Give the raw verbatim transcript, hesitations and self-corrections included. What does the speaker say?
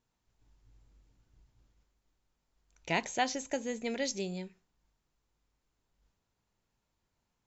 как саше сказать с днем рождения